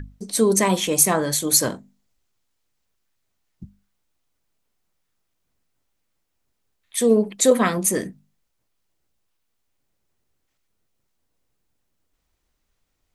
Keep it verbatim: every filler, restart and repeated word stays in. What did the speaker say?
住在学校的宿舍。租租房子。